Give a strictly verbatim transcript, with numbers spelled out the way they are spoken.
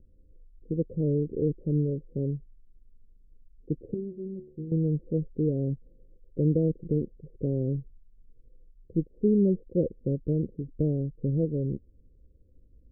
to the cold autumnal sun. The trees in the keen and frosty air stand out against the sky. 'Twould seem they stretch their branches bare to heaven,